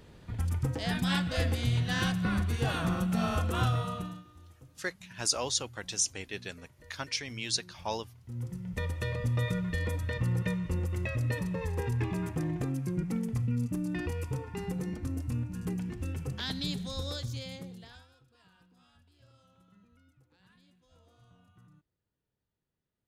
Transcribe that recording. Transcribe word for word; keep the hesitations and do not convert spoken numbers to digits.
Frick has also participated in the Country Music Hall of